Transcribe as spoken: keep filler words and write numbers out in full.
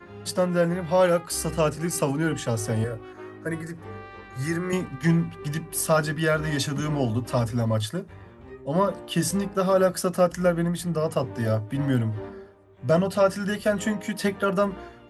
açıdan değerlendirip hala kısa tatili savunuyorum şahsen ya. Hani gidip yirmi gün gidip sadece bir yerde yaşadığım oldu tatil amaçlı. Ama kesinlikle hala kısa tatiller benim için daha tatlı ya. Bilmiyorum. Ben o tatildeyken çünkü tekrardan